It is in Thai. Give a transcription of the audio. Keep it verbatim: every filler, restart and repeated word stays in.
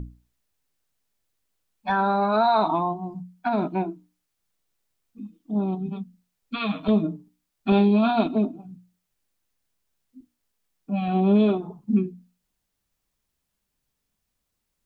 อ๋ออ๋ออืมอืมอืมอืมอืมอืมอืมอืมอืม